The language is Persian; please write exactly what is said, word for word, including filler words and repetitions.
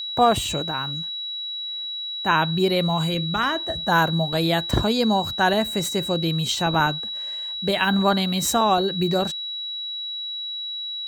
پاش شدن. تعبیر ماه بد در موقعیت‌های مختلف استفاده می شود. به عنوان مثال بیدار